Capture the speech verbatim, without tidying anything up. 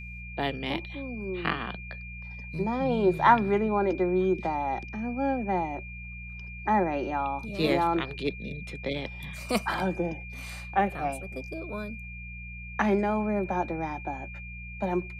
by Matt Ooh. Haig. Nice. I really wanted to read that. I love that. All right, y'all. Yes, y'all... I'm getting into that. Oh, good. Okay. Sounds like a good one. I know we're about to wrap up, but I'm